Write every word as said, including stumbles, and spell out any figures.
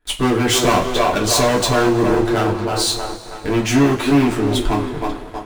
Sperver stopped at a solitary little lookout house, and he drew a key from his pocket.